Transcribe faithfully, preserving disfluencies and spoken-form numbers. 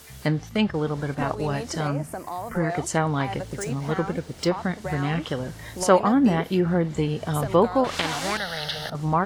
and think a little bit about what, what um, prayer could sound like if it's in a little bit of a different vernacular. So on that, you heard the uh, vocal and horn arranging of Mark